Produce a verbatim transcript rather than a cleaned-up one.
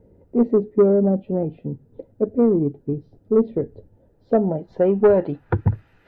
This is pure imagination, a period piece, literate, some might say wordy.